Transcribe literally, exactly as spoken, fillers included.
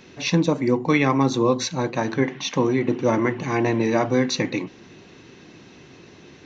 Sections of Yokoyama's works are calculated story deployment and an elaborate setting.